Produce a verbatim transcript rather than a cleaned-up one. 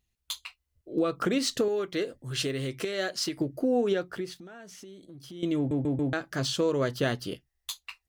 Wakristo wote husherehekea sikukuu ya Krismasi nchini Uganda kasoro wachache.